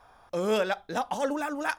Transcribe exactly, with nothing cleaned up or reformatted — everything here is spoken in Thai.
เออแล้วแล้วอ๋อรู้แล้วรู้แล้ว